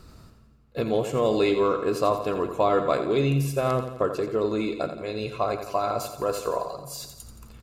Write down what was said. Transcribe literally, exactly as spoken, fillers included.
Emotional labor is often required by waiting staff, particularly at many high-class restaurants.